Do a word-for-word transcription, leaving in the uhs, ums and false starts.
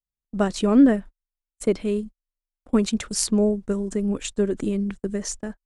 "But yonder," said he, pointing to a small building which stood at the end of the vista.